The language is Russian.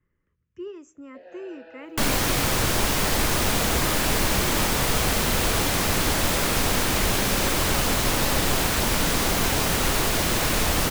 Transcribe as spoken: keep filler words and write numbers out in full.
Песня «Ты, Карина».